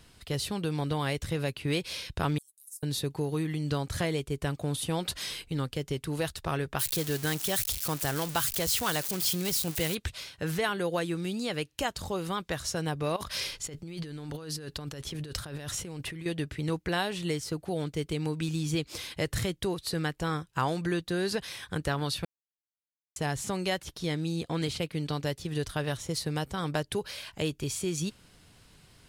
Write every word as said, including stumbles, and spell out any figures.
demandant à être évacuées. Parmi les personnes secourues, l'une d'entre elles était inconsciente. Une enquête est ouverte par le parquet de Dunkerque. Quant à l'embarcation, elle a continué son périple vers le Royaume-Uni avec quatre-vingts personnes à bord. Cette nuit, de nombreuses tentatives de traversée ont eu lieu depuis nos plages. Les secours ont été mobilisés très tôt ce matin à Ambleteuse. Intervention à Sangatte qui a mis en échec une tentative de traversée ce matin. Un bateau a été saisi.